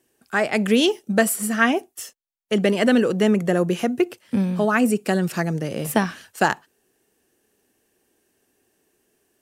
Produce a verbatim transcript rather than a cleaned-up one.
I agree. بس ساعات البني آدم اللي قدامك ده لو بيحبك مم. هو عايز يتكلم في حاجة مضايقاه. صح. ف